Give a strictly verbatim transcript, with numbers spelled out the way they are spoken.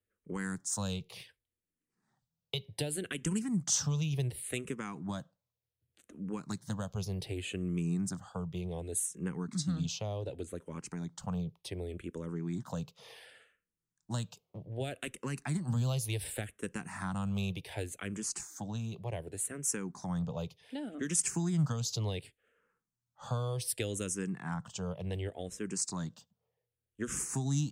where it's like, it doesn't, I don't even truly even think about what, what like the representation means of her being on this network mm-hmm. T V show that was like watched by like twenty-two million people every week. Like, like what, I, like I didn't realize the effect that that had on me because I'm just fully, whatever, this sounds so cloying, but like, no. you're just fully engrossed in like her skills as an actor. And then you're also just like, you're fully